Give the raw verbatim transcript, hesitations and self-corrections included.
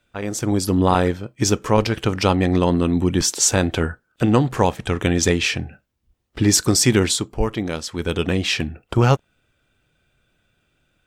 Science and Wisdom Live is a project of Jamyang London Buddhist Center, a non-profit organization. Please consider supporting us with a donation to help